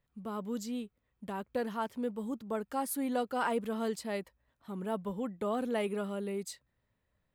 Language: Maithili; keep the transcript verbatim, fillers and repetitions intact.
बाबूजी, डाक्टर हाथमे बहुत बड़का सुई लऽ कऽ आबि रहल छथि। हमरा बहुत डर लागि रहल अछि।